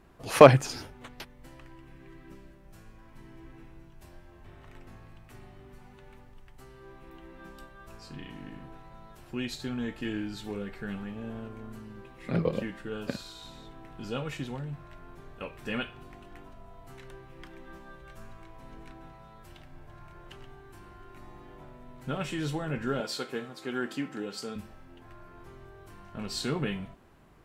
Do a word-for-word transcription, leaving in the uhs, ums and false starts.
We'll fight. Let's see. Fleece tunic is what I currently have. Oh, cute dress. Yeah. Is that what she's wearing? Oh, damn it. No, she's just wearing a dress. Okay, let's get her a cute dress then. I'm assuming